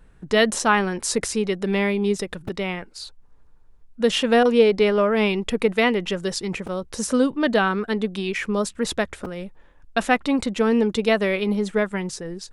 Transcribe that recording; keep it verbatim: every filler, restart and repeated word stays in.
Dead silence succeeded the merry music of the dance. The Chevalier de Lorraine took advantage of this interval to salute Madame and de Guiche most respectfully, affecting to join them together in his reverences,